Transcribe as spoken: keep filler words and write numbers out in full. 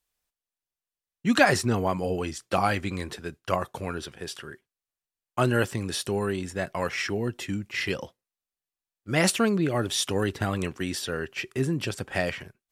You guys know I'm always diving into the dark corners of history, unearthing the stories that are sure to chill. Mastering the art of storytelling and research isn't just a passion,